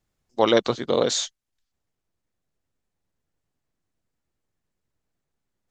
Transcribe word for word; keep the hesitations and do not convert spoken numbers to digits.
boletos y todo eso.